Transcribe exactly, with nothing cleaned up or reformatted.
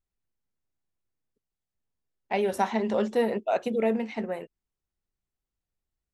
ايوه صح، انت قلت انت اكيد قريب من حلوان.